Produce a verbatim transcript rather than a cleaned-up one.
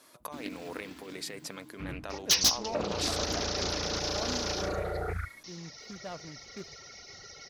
Kainuu rimpuili seitsemänkymmentäluvun alussa. In two thousand fifteen